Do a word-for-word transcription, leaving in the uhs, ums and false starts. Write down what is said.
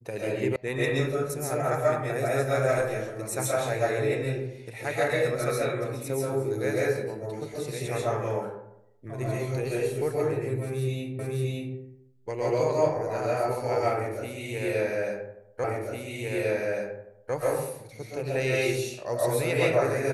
تقليل ليه بقى؟ لان انت وانت بتسوي على الفحم انت عايز درجه عاليه ما تلسعش حاجه، لان الحاجه انت مثلا لما تيجي تسوي فوق البوتاجاز ما بتحطش العيش على النار، لما تيجي تحط عيش في الفرن بيكون في في بلاطه بعدها فوقها بيبقى في آه، بيبقى في آه، رف بتحط عليه العيش او صينيه بعد كده